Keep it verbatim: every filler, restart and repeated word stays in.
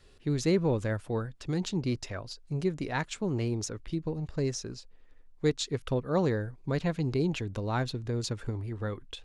He was able, therefore, to mention details and give the actual names of people and places, which, if told earlier, might have endangered the lives of those of whom he wrote.